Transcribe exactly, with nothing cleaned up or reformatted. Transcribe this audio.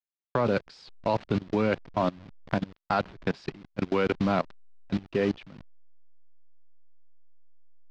products often work on kind of advocacy and word of mouth and engagement.